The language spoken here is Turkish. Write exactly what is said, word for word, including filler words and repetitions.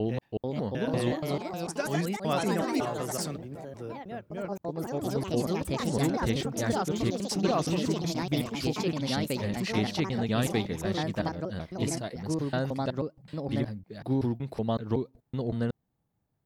Olma, olma, olur mu? O yüzden bazen yapmayacaksın. Bilmiyorum. Teşvik sınırı aslında çok geçecek yanına yay bekler. Gider. Esra. Ben kurgun komando onların